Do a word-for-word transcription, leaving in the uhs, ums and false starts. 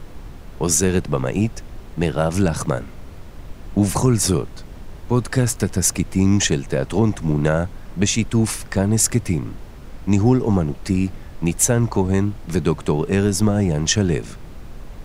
עוזרת במאית מירב לחמן. ובכל זאת, פודקאסט התסקיטים של תיאטרון תמונה בשיתוף כאן הסקטים. ניהול אומנותי ניצן כהן ודוקטור ארז מעיין שלב.